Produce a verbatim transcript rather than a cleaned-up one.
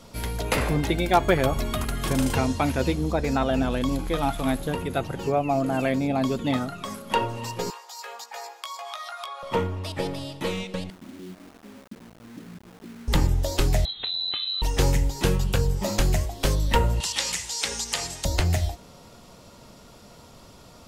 guntingi kabeh ya, dan gampang jadi nggak dinalen-naleni. Oke, langsung aja kita berdua mau naleni lanjutnya ya.